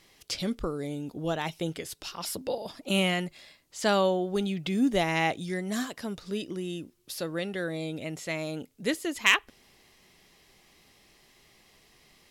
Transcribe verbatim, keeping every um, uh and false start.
tempering what I think is possible. And so when you do that, you're not completely surrendering and saying, this is happening.